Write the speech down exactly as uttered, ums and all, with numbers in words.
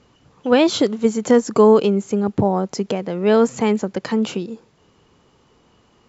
Where should visitors go in Singapore to get a real sense of the country?